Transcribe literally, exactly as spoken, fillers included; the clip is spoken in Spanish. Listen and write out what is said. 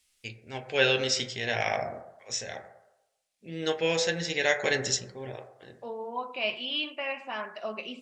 Y no puedo ni siquiera, o sea, no puedo hacer ni siquiera cuarenta y cinco grados. Ok, interesante. Ok, y